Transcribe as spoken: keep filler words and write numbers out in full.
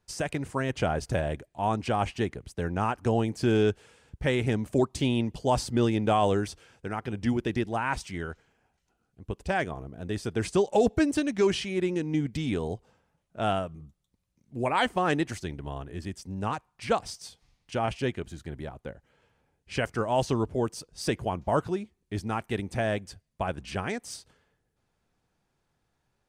second franchise tag on Josh Jacobs. They're not going to pay him fourteen plus million dollars. They're not going to do what they did last year and put the tag on him. And they said they're still open to negotiating a new deal. Um, what I find interesting, Damon, is it's not just Josh Jacobs who's going to be out there. Schefter also reports Saquon Barkley is not getting tagged by the Giants.